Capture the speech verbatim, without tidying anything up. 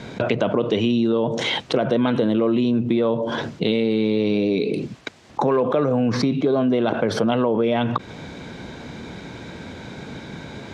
que está protegido, trata de mantenerlo limpio, eh, colócalo en un sitio donde las personas lo vean